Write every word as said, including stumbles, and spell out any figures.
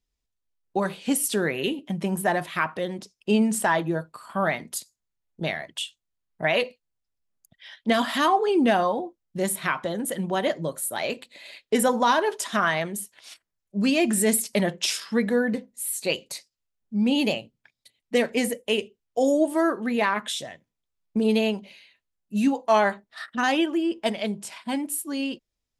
or history and things that have happened inside your current marriage, right? Now, how we know this happens and what it looks like is a lot of times we exist in a triggered state, meaning there is a overreaction, meaning you are highly and intensely